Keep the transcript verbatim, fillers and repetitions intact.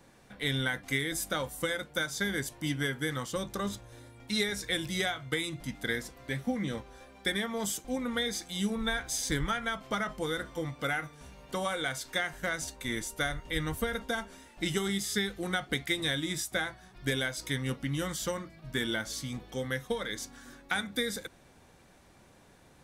en la que esta oferta se despide de nosotros y es el día veintitrés de junio. Tenemos un mes y una semana para poder comprar todas las cajas que están en oferta y yo hice una pequeña lista de las que en mi opinión son de las cinco mejores. Antes